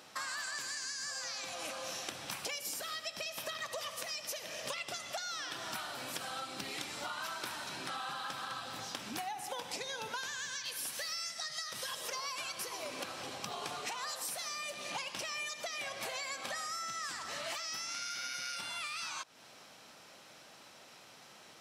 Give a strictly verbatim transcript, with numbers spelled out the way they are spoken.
Quem sabe quem está na tua frente vai cantar. Mesmo que o mar esteja na tua frente, eu sei em quem eu tenho que dar.